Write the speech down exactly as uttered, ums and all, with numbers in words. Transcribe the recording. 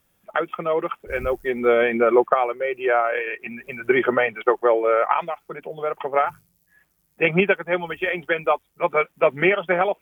uitgenodigd. En ook in de, in de lokale media, in, in de drie gemeentes ook wel uh, aandacht voor dit onderwerp gevraagd. Ik denk niet dat ik het helemaal met je eens ben dat, dat, er, dat meer dan de helft